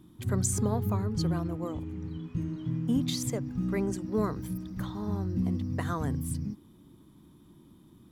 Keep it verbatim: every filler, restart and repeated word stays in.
from small farms around the world. Each sip brings warmth, calm, and balance.